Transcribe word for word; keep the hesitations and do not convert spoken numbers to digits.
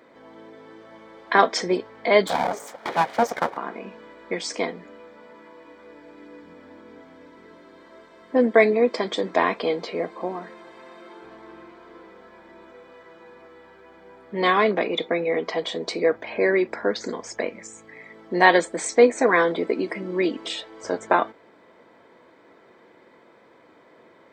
out to the edges of our physical body, your skin. Then bring your attention back into your core. Now I invite you to bring your attention to your peripersonal space, and that is the space around you that you can reach. So it's about